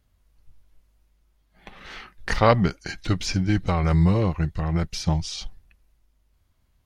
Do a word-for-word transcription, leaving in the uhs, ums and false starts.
Crabbe est obsédé par la mort et par l'absence.